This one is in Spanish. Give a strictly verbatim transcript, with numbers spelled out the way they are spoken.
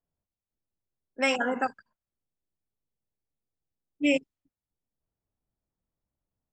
Venga, me toca. Sí.